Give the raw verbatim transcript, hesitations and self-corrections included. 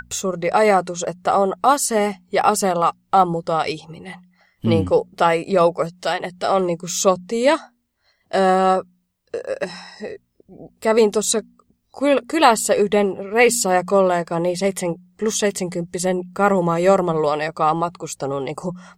absurdi ajatus, että on ase ja aseella ammutaan ihminen. Mm. Niin kuin, tai joukoittain, että on niin kuin sotia. Öö, kävin tuossa kylässä yhden reissaajakollegani seitsemän, plus seitsemänkymppisen Karhumaan Jorman luona, joka on matkustanut niin kuin